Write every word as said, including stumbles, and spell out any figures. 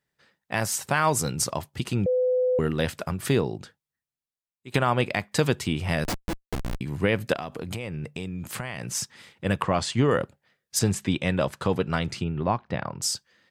as thousands of picking were left unfilled. Economic activity has revved up again in France and across Europe since the end of COVID nineteen lockdowns,